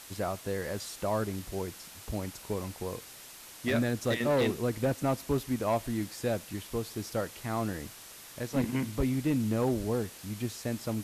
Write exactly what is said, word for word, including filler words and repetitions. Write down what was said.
out there as starting points, points, quote unquote. Yep. And then it's like, and, oh, and, like that's not supposed to be the offer you accept. You're supposed to start countering. It's like, mm-hmm. but you didn't know work. You just sent some